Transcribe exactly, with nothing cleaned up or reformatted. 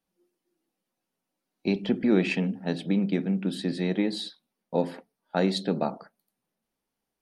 Attribution has been given to Caesarius of Heisterbach.